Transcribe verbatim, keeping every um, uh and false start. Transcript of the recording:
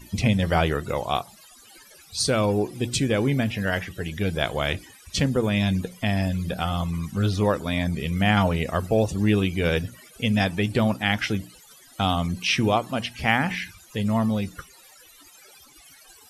maintain their value or go up. So the two that we mentioned are actually pretty good that way. Timberland and um, Resortland in Maui are both really good in that they don't actually um, chew up much cash. They normally